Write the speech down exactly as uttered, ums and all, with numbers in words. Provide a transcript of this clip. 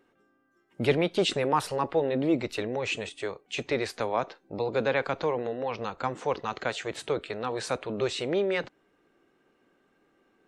Герметичный маслонаполненный двигатель мощностью четыреста ватт, благодаря которому можно комфортно откачивать стоки на высоту до семи метров.